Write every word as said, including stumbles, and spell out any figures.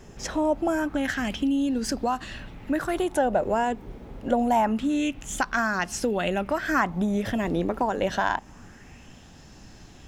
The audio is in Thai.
ชอบมากเลยค่ะที่นี่รู้สึกว่าไม่ค่อยได้เจอแบบว่าโรงแรมที่สะอาดสวยแล้วก็หาดดีขนาดนี้มาก่อนเลยค่ะ